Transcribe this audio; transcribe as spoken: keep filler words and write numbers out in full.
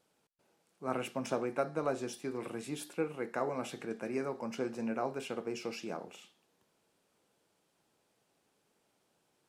La responsabilitat de la gestió dels registres recau en la Secretaria del Consell General de Serveis Socials.